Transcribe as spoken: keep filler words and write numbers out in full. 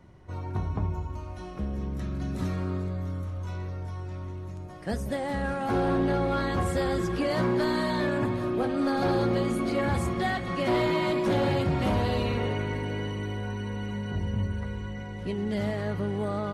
'Cause there are no answers given when love is just a game. You never want